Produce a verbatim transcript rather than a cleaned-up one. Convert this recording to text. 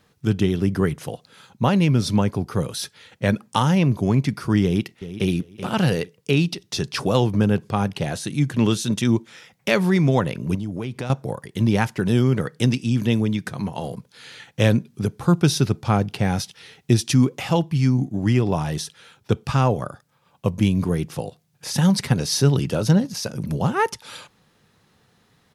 The Daily Grateful. My name is Michael Kroos, and I am going to create a about an eight to twelve minute podcast that you can listen to every morning when you wake up, or in the afternoon, or in the evening when you come home. And the purpose of the podcast is to help you realize the power of being grateful. Sounds kind of silly, doesn't it? So, what?